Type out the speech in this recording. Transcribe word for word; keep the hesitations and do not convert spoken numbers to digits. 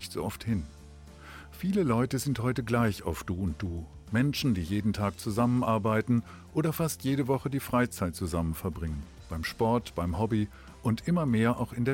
nicht so oft hin. Viele Leute sind heute gleich auf Du und Du. Menschen, die jeden Tag zusammenarbeiten oder fast jede Woche die Freizeit zusammen verbringen. Beim Sport, beim Hobby und immer mehr auch in der